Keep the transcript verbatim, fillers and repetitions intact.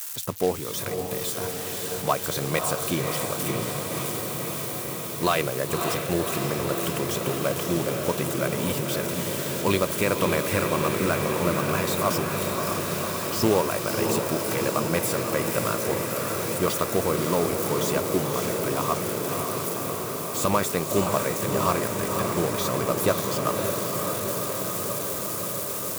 pohjoisrinteistä, vaikka sen metsät kiinnostivatkin. Laina ja jokuset muutkin minulle tutuiksi tulleet uuden kotikyläni ihmiset olivat kertoneet Hervannan ylängön olevan lähes asumatonta, suoläimäreiksi puhkeilevan metsän peittämään portaa, josta kohoili louhikkoisia kumpareita ja harjatteita. Samaisten kumpareiden ja harjatteiden huomissa olivat jatkosodan.